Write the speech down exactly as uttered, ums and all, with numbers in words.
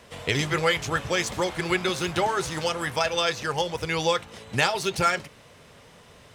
If you've been waiting to replace broken windows and doors, or you want to revitalize your home with a new look, now's the time.